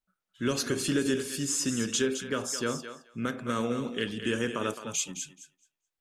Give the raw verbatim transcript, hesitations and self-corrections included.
Lorsque Philadelphie signe Jeff Garcia, McMahon est libéré par la franchise.